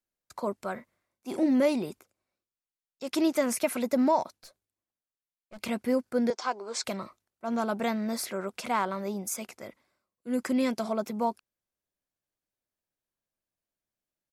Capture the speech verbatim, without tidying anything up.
korpar. Det är omöjligt. Jag kan inte ens skaffa lite mat. Jag kröp ihop under taggbuskarna, bland alla brännässlor och krälande insekter. Och nu kunde jag inte hålla tillbaka.